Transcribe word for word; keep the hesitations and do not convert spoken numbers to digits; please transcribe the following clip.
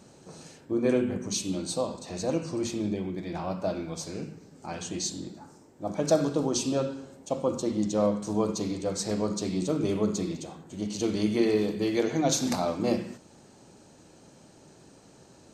은혜를 베푸시면서 제자를 부르시는 내용들이 나왔다는 것을 알 수 있습니다. 그러니까 팔 장부터 보시면 첫 번째 기적, 두 번째 기적, 세 번째 기적, 네 번째 기적 이렇게 기적 네 개, 네 개를 행하신 다음에